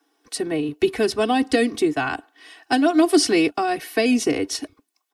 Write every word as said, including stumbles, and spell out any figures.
to me, because when I don't do that, and obviously I phase it,